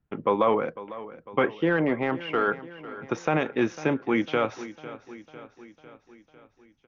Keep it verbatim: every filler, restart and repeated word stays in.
below it. But here in New Hampshire, the Senate is simply just